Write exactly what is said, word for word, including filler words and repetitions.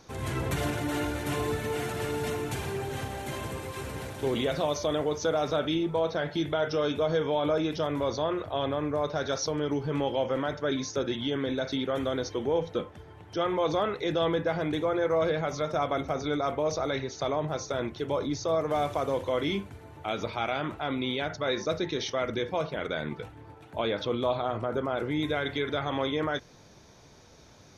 تولیت آستان قدس رضوی با تاکید بر جایگاه والای جانبازان آنان را تجسم روح مقاومت و ایستادگی ملت ایران دانست و گفت جانبازان ادامه دهندگان راه حضرت ابوالفضل العباس علیه السلام هستند که با ایثار و فداکاری از حرم، امنیت و عزت کشور دفاع کردند. آیت الله احمد مروی در گرد همایی مج...